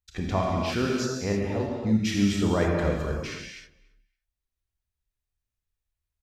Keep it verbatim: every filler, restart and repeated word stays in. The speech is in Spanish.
can talk insurance and help you choose the right coverage.